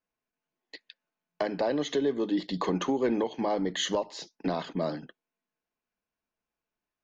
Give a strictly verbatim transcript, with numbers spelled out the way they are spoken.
An deiner Stelle würde ich die Konturen noch mal mit Schwarz nachmalen.